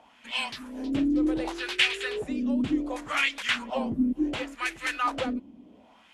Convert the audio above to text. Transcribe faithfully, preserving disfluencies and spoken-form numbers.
Revelation, C O U, come right you up. Yes, my friend, I'll grab